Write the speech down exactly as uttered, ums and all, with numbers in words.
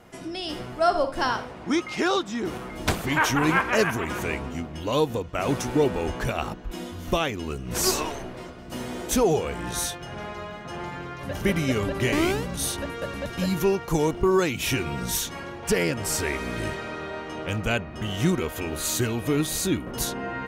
It's me, RoboCop. We killed you! Featuring everything you love about RoboCop. Violence. Toys. Video games. Evil corporations. Dancing. And that beautiful silver suit.